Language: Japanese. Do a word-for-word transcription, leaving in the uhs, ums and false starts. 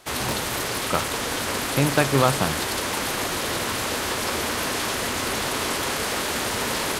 か洗濯ばさみ。